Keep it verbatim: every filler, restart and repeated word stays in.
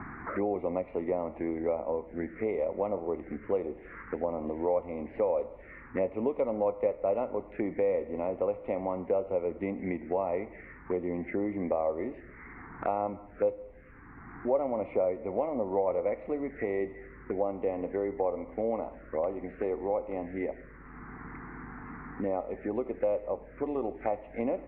doors I'm actually going to uh, repair. One I've already completed, the one on the right-hand side. Now, to look at them like that, they don't look too bad, you know. The left-hand one does have a dent midway where the intrusion bar is. Um, but what I want to show you, the one on the right, I've actually repaired the one down the very bottom corner, right? You can see it right down here. Now, if you look at that, I've put a little patch in it,